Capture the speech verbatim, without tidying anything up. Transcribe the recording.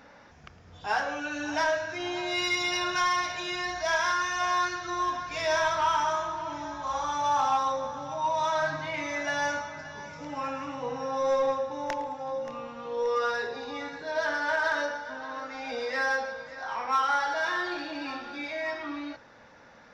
الذين إذا ذكر الله وجلت قلوبهم وإذا تليت عليهم